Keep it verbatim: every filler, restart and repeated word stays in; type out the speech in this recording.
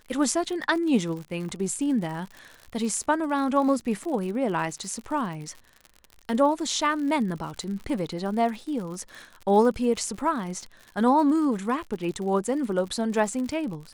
It was such an unusual thing to be seen there that he spun around almost before he realized his surprise, and all the sham men about him pivoted on their heels, all appeared surprised, and all moved rapidly towards envelopes on dressing tables.